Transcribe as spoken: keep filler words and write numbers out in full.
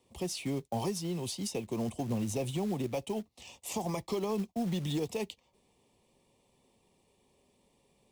précieux, en résine aussi, celles que l'on trouve dans les avions ou les bateaux, format colonne ou bibliothèque.